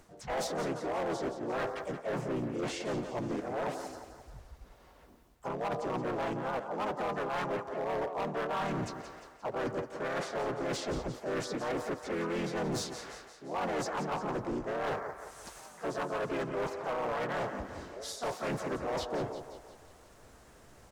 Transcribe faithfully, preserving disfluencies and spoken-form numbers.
testimony God is at work in every nation on the earth. I wanted to underline that. I wanted to underline what Paul underlined about the prayer celebration on Thursday night for two reasons. One is I'm not going to be there because I'm going to be in North Carolina suffering for the gospel.